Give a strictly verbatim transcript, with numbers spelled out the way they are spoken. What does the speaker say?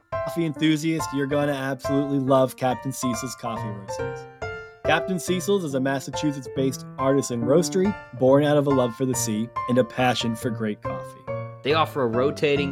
coffee enthusiast, you're going to absolutely love Captain Cecil's Coffee Roasters. Captain Cecil's is a Massachusetts-based artisan roastery born out of a love for the sea and a passion for great coffee. They offer a rotating